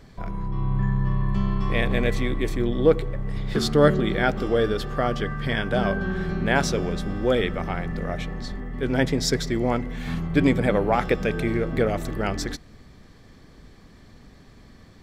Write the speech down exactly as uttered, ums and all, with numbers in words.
And, and if you if you look historically at the way this project panned out, NASA was way behind the Russians. In nineteen sixty-one, didn't even have a rocket that could get off the ground.